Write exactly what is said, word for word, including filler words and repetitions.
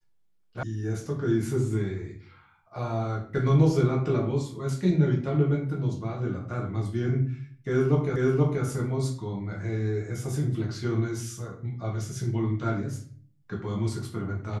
Y esto que dices de ah, que no nos delate la voz, es que inevitablemente nos va a delatar, más bien, ¿qué es lo que, qué es lo que hacemos con eh, esas inflexiones eh, a veces involuntarias que podemos experimentar?